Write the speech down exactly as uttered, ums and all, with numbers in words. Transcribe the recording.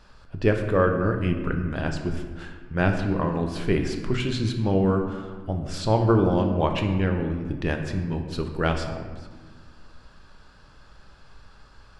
A deaf gardener apron masked with Matthew Arnold's face pushes his mower on the somber lawn, watching narrowly the dancing motes of grasshoppers.